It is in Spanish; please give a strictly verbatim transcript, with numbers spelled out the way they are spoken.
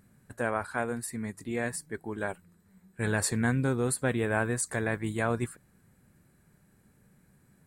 Ha trabajado en simetría especular, relacionando dos variedades escalavillado diferentes.